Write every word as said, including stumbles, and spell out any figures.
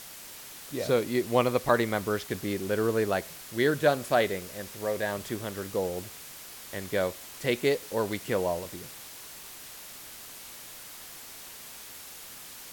Yeah. So you, one of the party members could be literally like, we're done fighting, and throw down two hundred gold and go, take it or we kill all of you.